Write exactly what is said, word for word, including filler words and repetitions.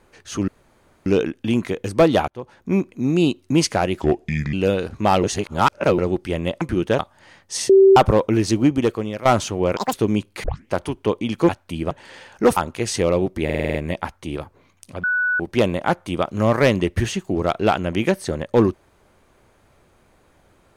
sul link sbagliato, mi, mi scarico il malware se la V P N computer, apro l'eseguibile con il ransomware, questo mi catta tutto il attiva, lo fa anche se ho la V P N attiva. La V P N attiva non rende più sicura la navigazione o l'utilizzo